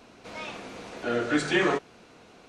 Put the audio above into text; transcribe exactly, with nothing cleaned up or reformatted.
Christina.